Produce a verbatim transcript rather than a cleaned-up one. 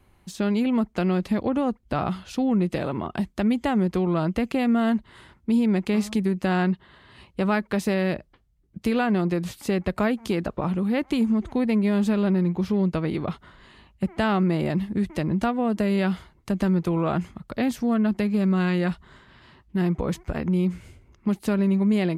Se on ilmoittanut, että he odottaa suunnitelmaa, että mitä me tullaan tekemään, mihin me keskitytään. Ja vaikka se tilanne on tietysti se, että kaikki ei tapahdu heti, mutta kuitenkin on sellainen niin kuin suuntaviiva, että tämä on meidän yhteinen tavoite ja tätä me tullaan vaikka ensi vuonna tekemään ja näin poispäin. Niin musta se oli niin kuin mielenkiintoista.